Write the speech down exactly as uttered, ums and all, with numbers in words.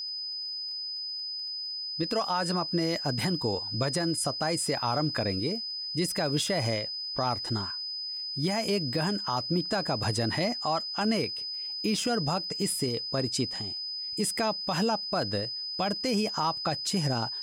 मित्रों, आज हम अपने अध्ययन को भजन सत्ताईस से आरंभ करेंगे, जिसका विषय है प्रार्थना। यह एक गहन आत्मिकता का भजन है और अनेक ईश्वर भक्त इससे परिचित हैं। इसका पहला पद पढ़ते ही आपका चेहरा